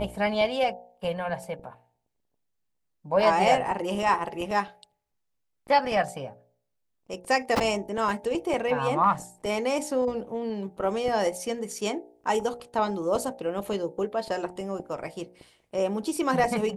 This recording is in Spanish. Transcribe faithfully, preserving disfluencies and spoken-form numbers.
Me extrañaría que no la sepa. Voy a A ver, tirar. arriesga, arriesga. Charly García. Exactamente, no, estuviste re bien. Vamos. Tenés un, un promedio de cien de cien. Hay dos que estaban dudosas, pero no fue tu culpa, ya las tengo que corregir. Eh, muchísimas gracias, Víctor.